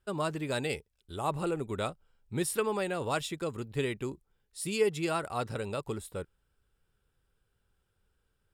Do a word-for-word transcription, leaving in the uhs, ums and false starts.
మాదిరిగానే లాభాలను కూడా మిశ్రమమైన వార్షిక వృద్ధి రేటు, సిఏజిఆర్ ఆధారంగా కొలుస్తారు.